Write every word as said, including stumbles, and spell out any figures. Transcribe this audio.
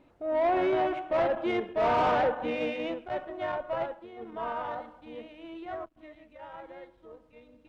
Ой, уж пати-пати, котня пати-мати, елки-гяля, сукеньки.